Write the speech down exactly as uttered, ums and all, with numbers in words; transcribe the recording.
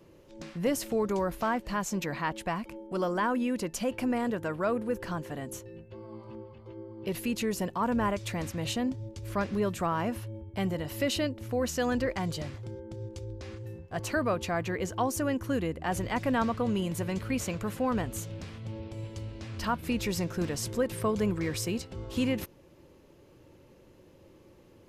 This four-door, five-passenger hatchback will allow you to take command of the road with confidence. It features an automatic transmission, front-wheel drive, and an efficient four-cylinder engine. A turbocharger is also included as an economical means of increasing performance. Top features include a split folding rear seat, heated